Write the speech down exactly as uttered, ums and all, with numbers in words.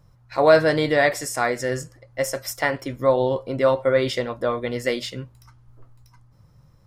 However, neither exercises a substantive role in the operation of the organization.